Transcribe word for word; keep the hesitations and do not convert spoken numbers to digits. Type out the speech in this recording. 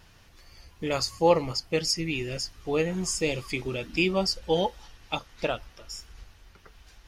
Las formas percibidas pueden ser figurativas o abstractas.